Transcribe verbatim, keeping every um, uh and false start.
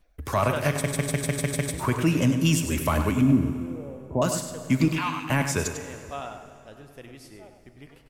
Product X quickly and easily find what you need. Plus, you can count on access to